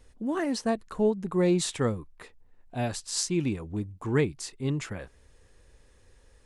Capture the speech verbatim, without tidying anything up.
"Why is that called the grey stroke?" asked Celia with great interest.